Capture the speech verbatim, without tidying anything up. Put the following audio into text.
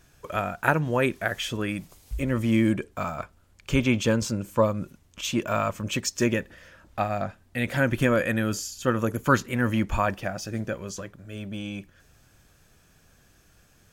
uh, Adam White actually interviewed uh, K J Jensen from uh, from Chicks Dig It, uh, and it kind of became a, and it was sort of like the first interview podcast. I think that was like maybe